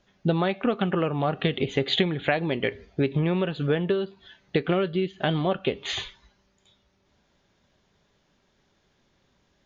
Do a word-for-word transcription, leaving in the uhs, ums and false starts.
The microcontroller market is extremely fragmented, with numerous vendors, technologies, and markets.